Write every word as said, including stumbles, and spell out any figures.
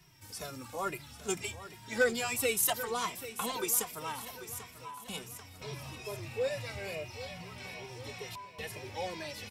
He's having a party. Look, he, you heard him yell, he said he's set for life. I won't be set for life. Man. That's gonna be old man shit.